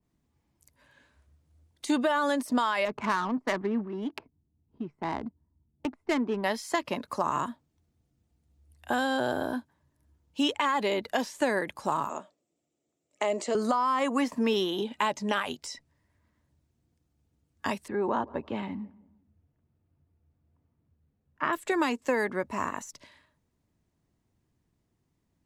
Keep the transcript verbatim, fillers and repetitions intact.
"To balance my accounts every week," he said, extending a second claw. Uh, he added a third claw. "And to lie with me at night." I threw up again. After my third repast,